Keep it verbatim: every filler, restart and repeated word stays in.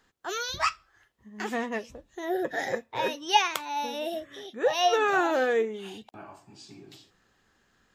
Yay! Good boy! I often see is